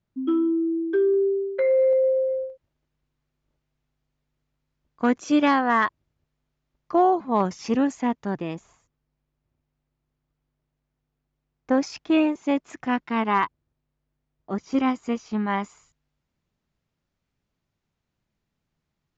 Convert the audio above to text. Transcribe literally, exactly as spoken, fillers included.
こちらは広報城里です。都市建設課からお知らせします。